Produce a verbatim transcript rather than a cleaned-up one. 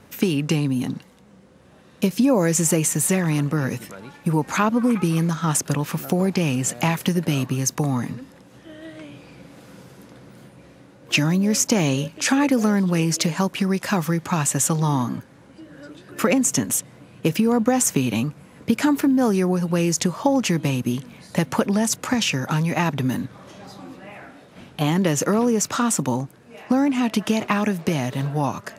Feed Damien. If yours is a cesarean birth, you will probably be in the hospital for four days after the baby is born. During your stay, try to learn ways to help your recovery process along. For instance, if you are breastfeeding, become familiar with ways to hold your baby that put less pressure on your abdomen. And as early as possible, learn how to get out of bed and walk.